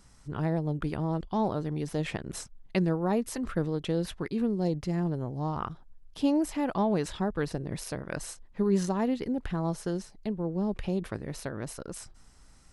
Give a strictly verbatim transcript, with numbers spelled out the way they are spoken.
in Ireland beyond all other musicians, and their rights and privileges were even laid down in the law. Kings had always harpers in their service, who resided in the palaces and were well paid for their services.